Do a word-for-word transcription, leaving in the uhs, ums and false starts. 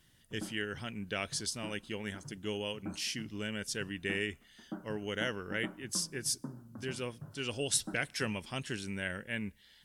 if you're hunting ducks, it's not like you only have to go out and shoot limits every day or whatever, right? It's it's there's a there's a whole spectrum of hunters in there, and